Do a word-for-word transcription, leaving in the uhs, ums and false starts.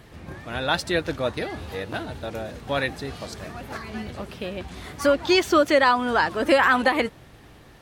last year त गथ्यो हेर्न तर परेड चाहिँ फर्स्ट टाइम ओके सो के सोचेर आउनु भएको थियो आउँदाखेरि